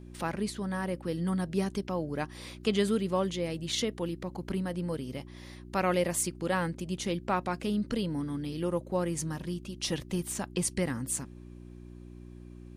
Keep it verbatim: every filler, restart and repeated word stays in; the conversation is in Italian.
far risuonare quel "non abbiate paura" che Gesù rivolge ai discepoli poco prima di morire. Parole rassicuranti, dice il Papa, che imprimono nei loro cuori smarriti certezza e speranza.